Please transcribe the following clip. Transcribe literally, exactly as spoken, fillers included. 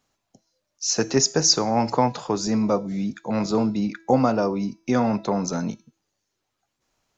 Cette espèce se rencontre au Zimbabwe, en Zambie, au Malawi et en Tanzanie.